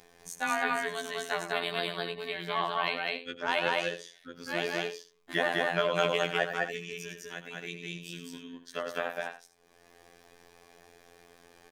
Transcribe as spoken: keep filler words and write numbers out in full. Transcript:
Stars when they start getting like like years old, right? Right? Right? Right? Yeah, yeah, no, no, like I, I think they need to, I think they need to start that fast.